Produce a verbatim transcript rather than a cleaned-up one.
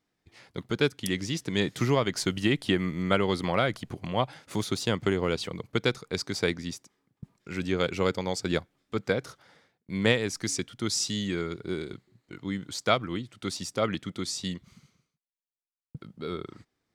Donc peut-être qu'il existe, mais toujours avec ce biais qui est malheureusement là et qui pour moi fausse aussi un peu les relations. Donc peut-être est-ce que ça existe ? Je dirais, j'aurais tendance à dire peut-être, mais est-ce que c'est tout aussi euh, euh, oui, stable, oui, tout aussi stable et tout aussi euh,